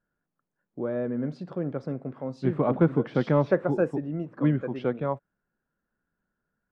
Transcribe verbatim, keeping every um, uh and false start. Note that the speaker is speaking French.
Ouais, mais même si tu trouves une personne Mais compréhensive, faut, après, il faut va- que ch- chacun. chaque faut- personne a ses faut- limites quand oui, mais il faut que chacun